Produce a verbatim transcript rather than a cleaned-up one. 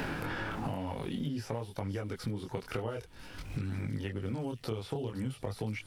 И сразу там Яндекс.Музыку открывает. Я говорю, ну вот Solar News про солнечную